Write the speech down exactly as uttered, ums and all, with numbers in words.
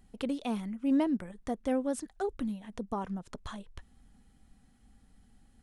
Raggedy Ann remembered that there was an opening at the bottom of the pipe.